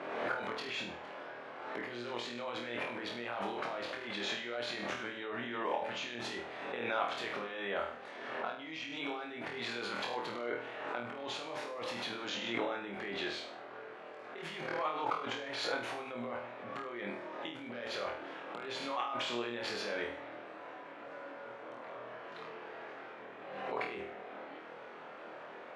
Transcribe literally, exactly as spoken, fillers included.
competition, because there's obviously not as many companies may have localized pages, so you're actually improving your, your opportunity in that particular area. And use unique landing pages as I've talked about, and build some authority to those unique landing pages. If you've got a local address and phone number, brilliant, even better, but it's not absolutely necessary. Okay.